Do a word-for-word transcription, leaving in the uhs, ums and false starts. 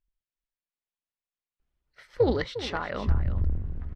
Foolish child.